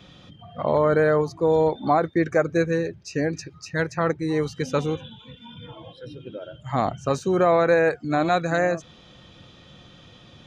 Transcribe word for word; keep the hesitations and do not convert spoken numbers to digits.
और उसको मारपीट करते थे, छेड़ छेड़छाड़ किए उसके ससुर ससुर के द्वारा। हाँ, ससुर और ननद है।